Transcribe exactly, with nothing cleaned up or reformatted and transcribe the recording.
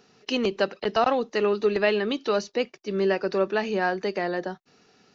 Kinnitab, et arutelul tuli välja mitu aspekti, millega tuleb lähiajal tegeleda.